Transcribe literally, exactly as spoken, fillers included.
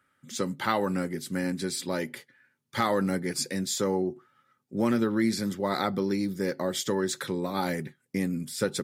some power nuggets, man, just like power nuggets. And so one of the reasons why I believe that our stories collide in such a